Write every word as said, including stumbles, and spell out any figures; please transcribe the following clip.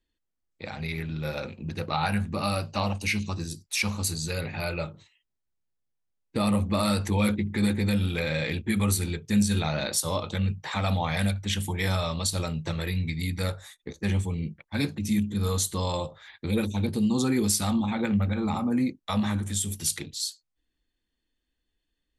يعني ال- بتبقى عارف بقى، تعرف تشخص تشخص ازاي الحالة، تعرف بقى تواكب كده كده ال- البيبرز اللي بتنزل، على سواء كانت حالة معينة اكتشفوا ليها مثلا تمارين جديدة، اكتشفوا إن- حاجات كتير كده يا اسطى، غير الحاجات النظري. بس أهم حاجة المجال العملي، أهم حاجة فيه السوفت سكيلز.